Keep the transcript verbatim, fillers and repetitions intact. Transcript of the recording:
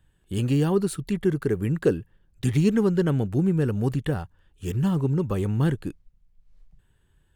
எங்கேயாவது சுத்திட்டு இருக்குற விண்கல் திடீர்னு வந்து நம்ம பூமி மேல மோதிட்டா என்ன ஆகும்னு பயமா இருக்கு.